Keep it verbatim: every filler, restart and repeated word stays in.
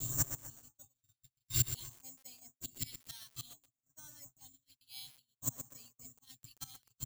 gente explica, oh, todo está muy bien y conseguir simpático